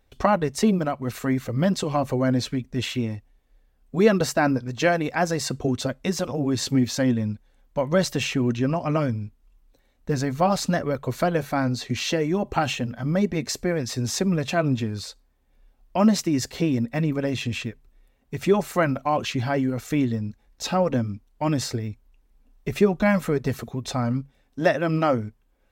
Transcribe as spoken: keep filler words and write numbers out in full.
Proudly teaming up with Free for Mental Health Awareness Week this year. We understand that the journey as a supporter isn't always smooth sailing, but rest assured you're not alone. There's a vast network of fellow fans who share your passion and may be experiencing similar challenges. Honesty is key in any relationship. If your friend asks you how you are feeling, tell them honestly. If you're going through a difficult time, let them know.